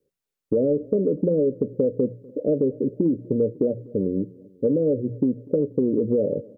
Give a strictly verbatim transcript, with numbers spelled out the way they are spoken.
While some admired the prophet, others accused him of blasphemy, and now he speaks thankfully of wrath.